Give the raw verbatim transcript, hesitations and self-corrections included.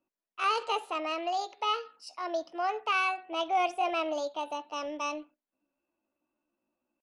Elteszem emlékbe, s amit mondtál, megőrzöm emlékezetemben.